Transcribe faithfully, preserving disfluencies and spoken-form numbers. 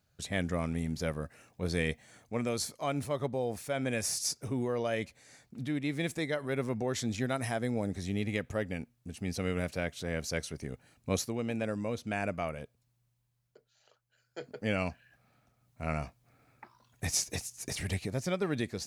hand-drawn memes ever, was a one of those unfuckable feminists who were like, dude, even if they got rid of abortions, you're not having one because you need to get pregnant, which means somebody would have to actually have sex with you. Most of the women that are most mad about it, you know, I don't know. It's it's it's ridiculous. That's another ridiculous.